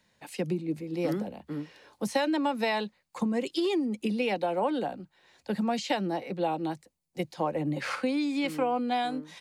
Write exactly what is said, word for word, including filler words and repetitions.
För jag vill ju bli ledare. Mm, mm. Och sen när man väl kommer in i ledarrollen, då kan man känna ibland att det tar energi ifrån mm, en. Mm.